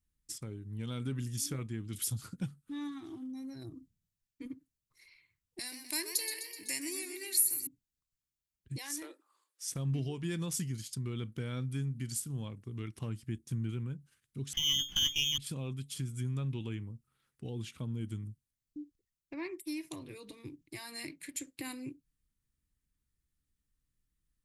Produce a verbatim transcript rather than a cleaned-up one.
sahibim. Genelde bilgisayar diyebilirim sana. Ha, anladım. E, Bence deneyebilirsin. Peki Yani sen, sen bu hobiye nasıl giriştin? Böyle beğendiğin birisi mi vardı? Böyle takip ettiğin biri mi? Yoksa keyif olmak için arada çizdiğinden dolayı mı bu alışkanlığı edindin? ben keyif alıyordum. Yani küçükken